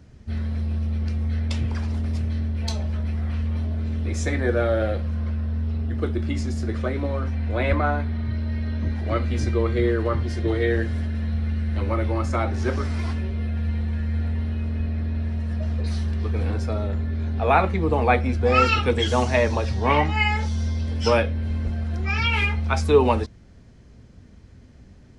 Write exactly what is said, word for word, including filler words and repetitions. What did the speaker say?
They say that uh, you put the pieces to the Claymore landmine. One piece will go here, one piece will go here, and one will go inside the zipper. Look at the inside. A lot of people don't like these bags because they don't have much room, but I still want to